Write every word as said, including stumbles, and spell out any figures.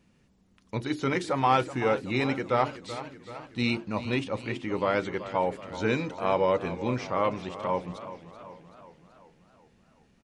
Und sie ist zunächst einmal für jene gedacht, die noch nicht auf richtige Weise getauft sind, aber den Wunsch haben, sich taufen zu lassen.